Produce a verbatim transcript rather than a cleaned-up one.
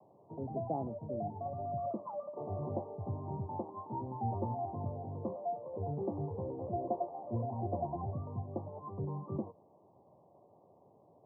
There's the silent screen.